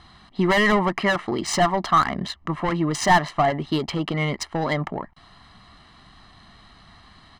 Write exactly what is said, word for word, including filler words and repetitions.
He read it over carefully several times before he was satisfied that he had taken in its full import.